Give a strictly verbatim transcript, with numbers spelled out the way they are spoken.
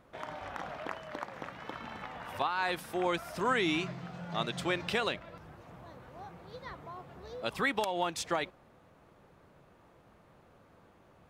five four three on the twin killing. A three ball, one strike.